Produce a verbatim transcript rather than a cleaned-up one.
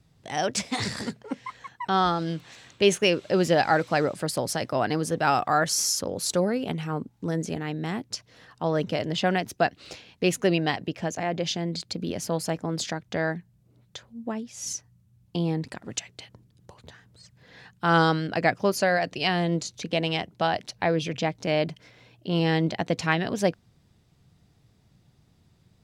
about. um, basically, it was an article I wrote for Soul Cycle, and it was about our soul story and how Lindsay and I met. I'll link it in the show notes. But basically, we met because I auditioned to be a Soul Cycle instructor twice and got rejected both times. Um, I got closer at the end to getting it, but I was rejected. And at the time, it was like